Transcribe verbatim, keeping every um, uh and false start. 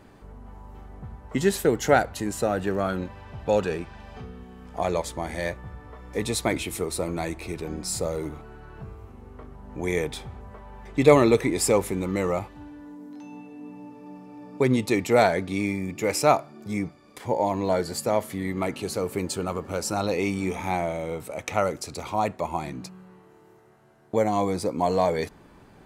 You just feel trapped inside your own body. I lost my hair. It just makes you feel so naked and so weird. You don't want to look at yourself in the mirror. When you do drag, you dress up. You put on loads of stuff, you make yourself into another personality, you have a character to hide behind. When I was at my lowest,